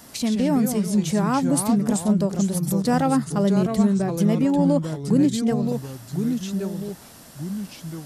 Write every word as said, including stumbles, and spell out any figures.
Шембе он сегизинчи август микрофонда Кундуз Кызылжарова, ал эми Түмөнбай Абдинабиулу күн ичинде болду.